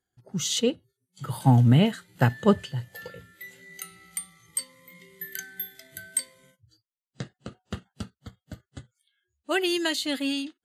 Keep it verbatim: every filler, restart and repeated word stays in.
Coucher, grand-mère tapote la couette. Polly, ma chérie,